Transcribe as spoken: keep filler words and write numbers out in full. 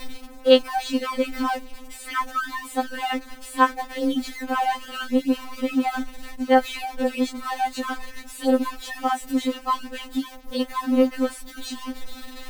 एक शिलालेखात सातवाहन सम्राट सातकर्णीच्या काळात अभिनेत्रीया दक्षिण प्रदेश भागाच्या सर्वोच्च वास्तुशिल्पांपैकी एका भेटवस्तूची